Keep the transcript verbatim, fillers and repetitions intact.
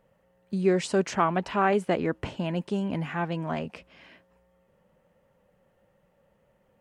you're so traumatized that you're panicking and having like